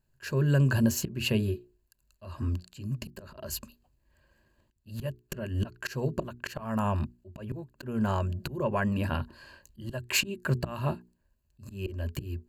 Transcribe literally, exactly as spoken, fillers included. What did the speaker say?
क्षोल्लङ्घनस्य विषये अहं चिन्तितः अस्मि, यत्र लक्षोपलक्षाणाम् उपयोक्तॄणां दूरवाण्यः लक्ष्यीकृताः येन ते